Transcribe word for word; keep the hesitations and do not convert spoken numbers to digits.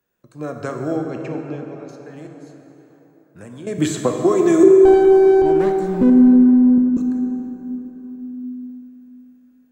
Окна дорога, темная была столица, на небе спокойная луна.